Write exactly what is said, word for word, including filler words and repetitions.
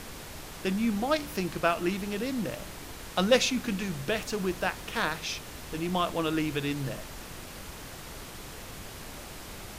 then you might think about leaving it in there. Unless you can do better with that cash, then you might want to leave it in there.